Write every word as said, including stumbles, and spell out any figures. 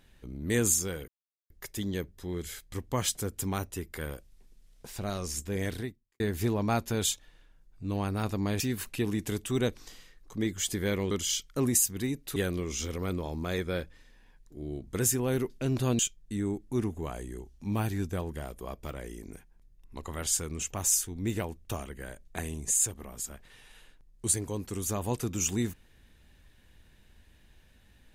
mesa que tinha por proposta temática a frase de Henrique Vila-Matas: não há nada mais vivo que a literatura. Comigo estiveram os Alice Brito e Ano Germano Almeida, o brasileiro António e o uruguaio Mário Delgado Aparaína. Uma conversa no espaço Miguel Torga, em Sabrosa. Os encontros à volta dos livros